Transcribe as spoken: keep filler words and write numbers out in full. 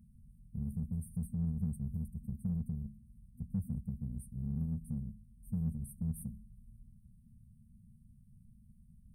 And I think that's just one of the things we have to continue to, to push our people is we need to change our skill set.